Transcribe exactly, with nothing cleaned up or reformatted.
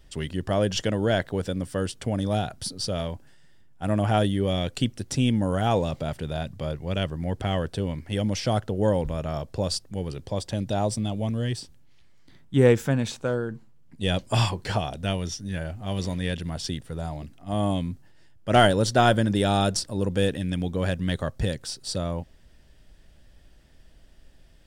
week. You're probably just going to wreck within the first twenty laps. So I don't know how you uh, keep the team morale up after that, but whatever, more power to him. He almost shocked the world at uh, plus, what was it, plus ten thousand that one race? Yeah, he finished third. Yep. Oh, God, that was, yeah, I was on the edge of my seat for that one. Um, but, all right, let's dive into the odds a little bit, and then we'll go ahead and make our picks. So